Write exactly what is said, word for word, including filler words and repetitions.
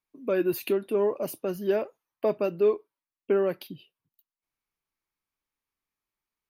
by the sculptor Aspasia Papadoperaki.